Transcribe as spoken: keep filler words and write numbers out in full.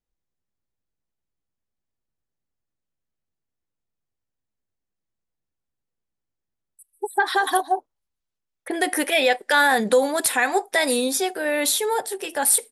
근데 그게 약간 너무 잘못된 인식을 심어주기가 쉽,